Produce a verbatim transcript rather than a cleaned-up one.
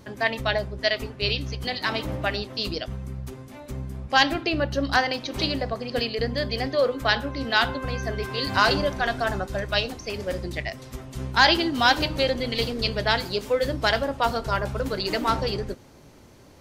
கண்காணிப்பாளர் உத்தரவின் பேரில் சிக்னல் அமைக்கும் பணி தீவிரம். பண்ருட்டி மற்றும் அதனை சுற்றியுள்ள பகுதிகளில் இருந்து தினந்தோறும் பண்ருட்டி நான்கு முனை சந்திப்பில் ஆயிரக்கணக்கான மக்கள் பயணம் செய்து வருகின்றனர். அருகில் மார்க்கெட் பேருந்து நிலையம் என்பதால் எப்பொழுதும் பரபரப்பாக காணப்படும் ஒரு இடமாக இருந்து